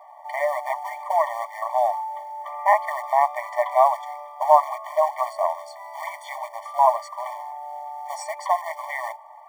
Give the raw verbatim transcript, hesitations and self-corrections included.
care of every corner of your home. Accurate mapping technology, along with no zones, leaves you with a flawless clean. The six hundred Lyra